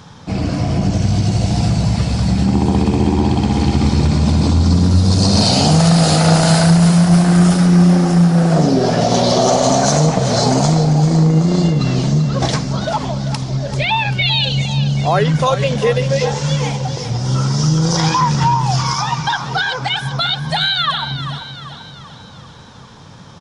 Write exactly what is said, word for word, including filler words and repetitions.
Are you fucking kidding me?